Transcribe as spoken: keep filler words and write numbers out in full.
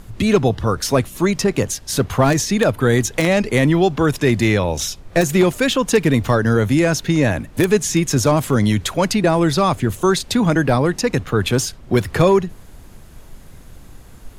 Beatable perks like free tickets, surprise seat upgrades, and annual birthday deals. As the official ticketing partner of E S P N, Vivid Seats is offering you twenty dollars off your first two hundred dollars ticket purchase with code